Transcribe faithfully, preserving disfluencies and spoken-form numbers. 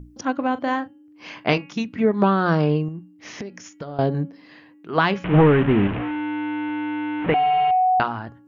talk about that. And keep your mind fixed on life worthy. Thank God.